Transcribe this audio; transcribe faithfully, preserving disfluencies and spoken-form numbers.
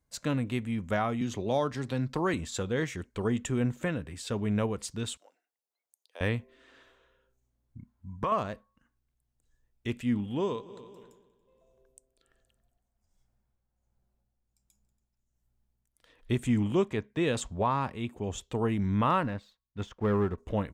it's going to give you values larger than three. So there's your three to infinity. So we know it's this one. Okay. But if you look, if you look at this, y equals three minus the square root of zero point